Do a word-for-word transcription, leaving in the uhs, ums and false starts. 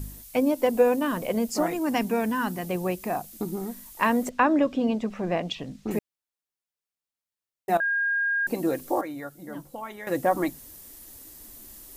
and yet they burn out. And it's right. only when they burn out that they wake up. Mm-hmm. And I'm looking into prevention. Mm-hmm. No, you can do it for you. Your, your no. employer, the government